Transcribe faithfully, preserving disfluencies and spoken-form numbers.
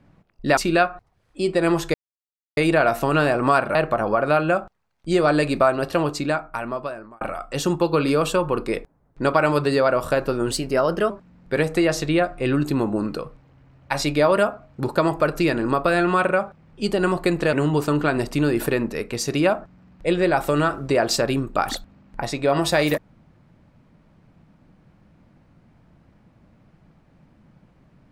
la mochila y tenemos que ir a la zona de Almarra para guardarla y llevarla equipada en nuestra mochila al mapa de Almarra. Es un poco lioso porque no paramos de llevar objetos de un sitio a otro, pero este ya sería el último punto. Así que ahora buscamos partida en el mapa de Almarra y tenemos que entrar en un buzón clandestino diferente, que sería el de la zona de Al-Sarim Pass. Así que vamos a ir